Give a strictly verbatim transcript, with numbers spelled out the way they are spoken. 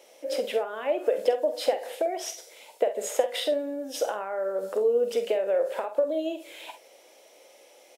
to dry, but double check first that the sections are glued together properly.